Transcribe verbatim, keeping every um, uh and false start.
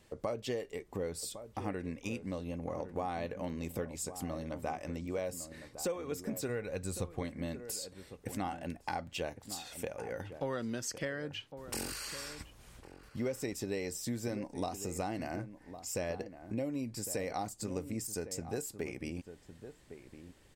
budget. It grossed one hundred eight million dollars worldwide, only thirty-six million dollars of that in the U S. So it was considered a disappointment, if not an abject failure. Or a miscarriage. U S A Today's Susan Lasagna said, "No need to say hasta la vista to this baby."